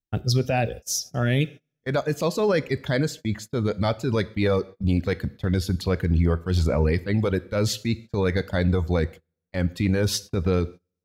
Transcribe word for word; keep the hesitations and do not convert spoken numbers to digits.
is what that is. All right. It, it's also like, it kind of speaks to the, not to like be a need, like turn this into like a New York versus L A thing, but it does speak to like a kind of like emptiness to the